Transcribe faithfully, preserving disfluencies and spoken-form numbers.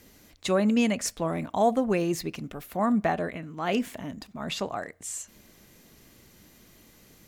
Join me in exploring all the ways we can perform better in life and martial arts.